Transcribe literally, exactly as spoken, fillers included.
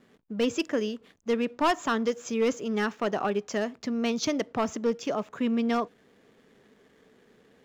Basically, the report sounded serious enough for the auditor to mention the possibility of criminal